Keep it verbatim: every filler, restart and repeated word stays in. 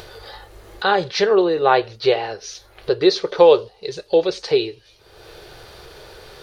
I generally like jazz, but this record is overstated.